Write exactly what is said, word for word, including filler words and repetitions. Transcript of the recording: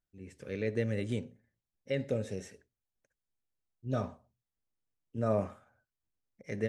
Listo, él es de Medellín. Entonces, no, no, es de